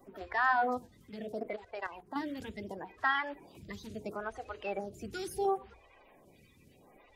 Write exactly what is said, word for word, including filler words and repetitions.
complicado, de repente las pegas están, de repente no están, la gente te conoce porque eres exitoso,